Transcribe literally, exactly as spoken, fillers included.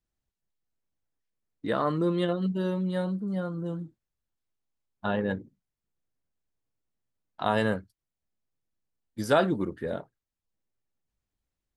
Yandım yandım yandım yandım. Aynen. Aynen. Güzel bir grup ya.